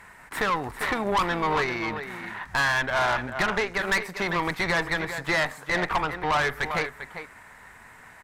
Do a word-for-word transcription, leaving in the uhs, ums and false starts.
Till two one in the lead. And um, going to be get the next achievement, which you guys are going to suggest in the comments below for Kate.